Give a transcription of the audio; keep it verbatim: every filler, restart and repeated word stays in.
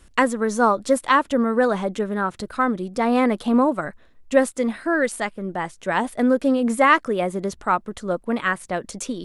As a result, just after Marilla had driven off to Carmody, Diana came over, dressed in her second-best dress and looking exactly as it is proper to look when asked out to tea.